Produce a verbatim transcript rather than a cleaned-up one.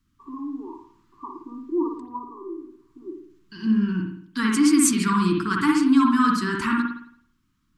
嗯，对，这是其中一个。但是你有没有觉得他们